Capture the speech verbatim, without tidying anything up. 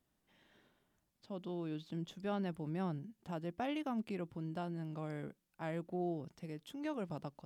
저도 요즘 주변에 보면 다들 빨리 감기로 본다는 걸 알고 되게 충격을 받았거든요.